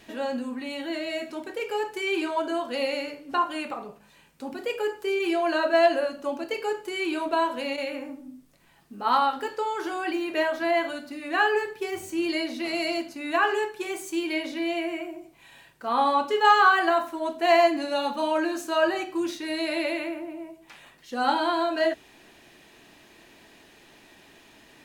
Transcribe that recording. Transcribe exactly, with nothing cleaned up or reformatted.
Je n'oublierai ton petit cotillon doré, barré, pardon. Ton petit cotillon la belle, ton petit cotillon barré. Margoton, jolie bergère, tu as le pied si léger, tu as le pied si léger. Quand tu vas à la fontaine avant le soleil couché, jamais...